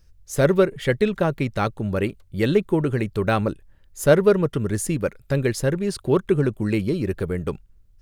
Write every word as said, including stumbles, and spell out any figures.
Server ஷட்டில்காக்கை தாக்கும் வரை எல்லைக் கோடுகளைத் தொடாமல் சர்வர் மற்றும் ரிசீவர் தங்கள் சர்வீஸ் கோர்ட்டுகளுக்குள்ளேயே இருக்க வேண்டும்.